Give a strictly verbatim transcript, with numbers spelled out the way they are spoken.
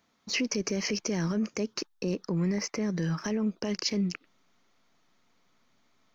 Ensuite été affecté à Rumtek et au monastère de Ralangpalchen.